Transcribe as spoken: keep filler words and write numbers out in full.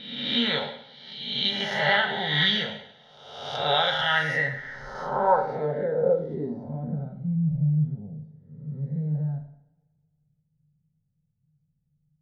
real. Is that real? All kinds of...